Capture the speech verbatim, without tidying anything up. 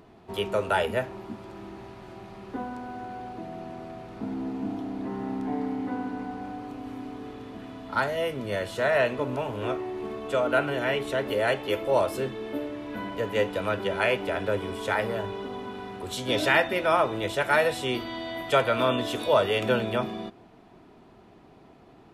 Chuyện tồn tại ha. Ai nhà sẽ anh có mong á cho đến nơi ấy sẽ chị ấy chị có sư giờ thì cho nó chị ấy chẳng được nhiều sai ha của chị nhà sai thế nó của nhà sai cái đó gì cho cho nó chỉ có gì đâu nhau